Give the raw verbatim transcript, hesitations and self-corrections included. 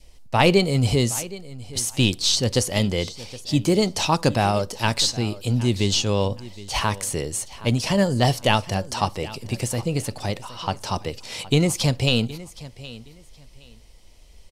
Biden in his speech that just ended, he didn't talk about actually individual taxes, and he kind of left out that topic because I think it's a quite hot topic. In his campaign,